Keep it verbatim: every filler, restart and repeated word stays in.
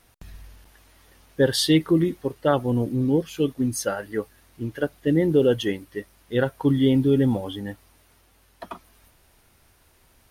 Per secoli portavano un orso al guinzaglio, intrattenendo la gente e raccogliendo elemosine.